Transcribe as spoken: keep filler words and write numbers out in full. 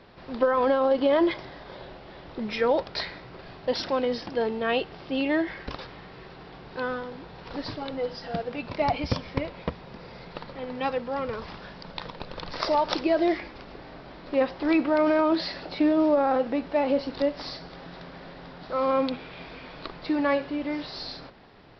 Brono again. Jolt. This one is the Night Theater. Um, this one is uh, the Big Fat Hissy Fit. And another Brono. So all together, we have three Bronos, two uh, Big Fat Hissy Fits, um, two Night Theaters,